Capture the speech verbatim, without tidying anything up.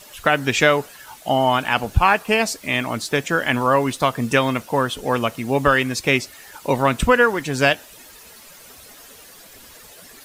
subscribe to the show on Apple Podcasts and on Stitcher. And we're always talking Dylan, of course, or Lucky Wilbury in this case, over on Twitter, which is at